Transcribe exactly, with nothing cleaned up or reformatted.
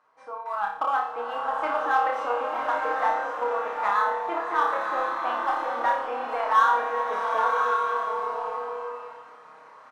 Pessoa proativa, se você é uma pessoa que tem facilidade de se comunicar, se você é uma pessoa que tem facilidade de liderar outras pessoas.